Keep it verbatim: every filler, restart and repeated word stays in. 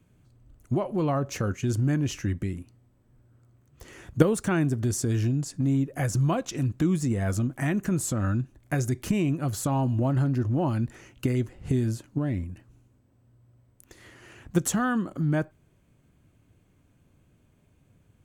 What will our church's ministry be? Those kinds of decisions need as much enthusiasm and concern as the king of Psalm one hundred one gave his reign. The term met